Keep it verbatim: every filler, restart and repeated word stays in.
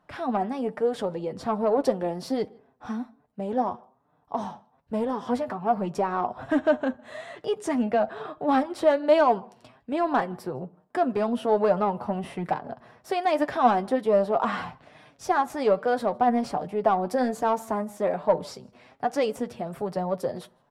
看完那个歌手的演唱会，我整个人是啊没了哦没了，好想赶快回家哦一整个完全没有没有满足，更不用说我有那种空虚感了。所以那一次看完就觉得说，哎，下次有歌手办在小巨蛋，我真的是要三思而后行。那这一次田馥甄，我只能